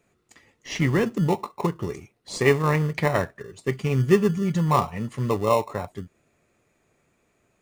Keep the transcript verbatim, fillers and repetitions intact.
She read the book quickly, savoring the characters that came vividly to mind from the well-crafted